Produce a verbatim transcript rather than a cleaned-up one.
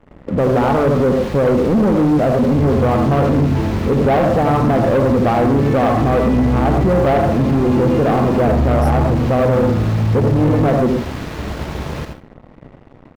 the latter of which played in the lead of an injured Throckmorton. It does sound like over the bye week Throckmorton has healed up and he was listed on the get-go as a starter. The team has